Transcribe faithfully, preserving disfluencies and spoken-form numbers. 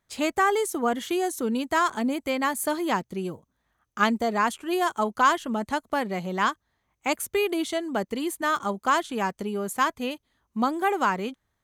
છેતાલીસ વર્ષીય સુનીતા અને તેના સહયાત્રીઓ, આંતરરાષ્ટ્રીય અવકાશ મથક પર રહેલા, એક્સપિડિશન બત્રીસના અવકાશયાત્રીઓ સાથે મંગળવારે